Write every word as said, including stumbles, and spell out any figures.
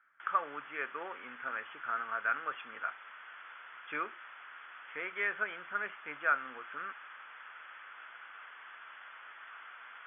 오지에도 인터넷이 가능하다는 것입니다. 즉, 세계에서 인터넷이 되지 않는 곳은